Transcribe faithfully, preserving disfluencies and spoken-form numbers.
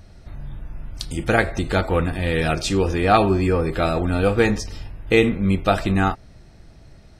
y práctica con eh, archivos de audio de cada uno de los vents en mi página